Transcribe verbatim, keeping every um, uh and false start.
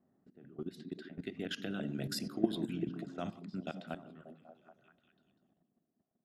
Es ist der größte Getränkehersteller in Mexiko sowie im gesamten Lateinamerika.